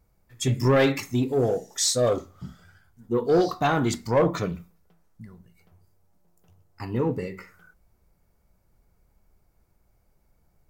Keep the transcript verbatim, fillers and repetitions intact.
to break the orc. So the orc band is broken. Nilbig. And Nilbig